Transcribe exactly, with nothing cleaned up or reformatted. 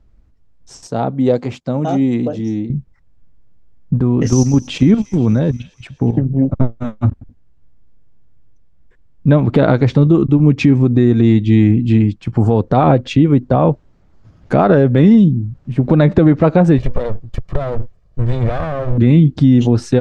sabe? E a questão de, Rapaz, de, do, do esse... motivo, né? Tipo, Uhum. não, porque a questão do, do motivo dele de, de, tipo, voltar ativa e tal, cara, é bem, tipo, conecta bem pra cacete, pra, tipo, pra vingar alguém que você